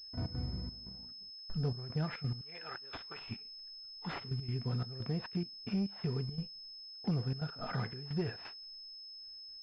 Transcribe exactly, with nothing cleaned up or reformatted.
Доброго дня, шановні радіослухачі. У студії Богдан Рудницький і сьогодні у новинах Радіо ес бі ес.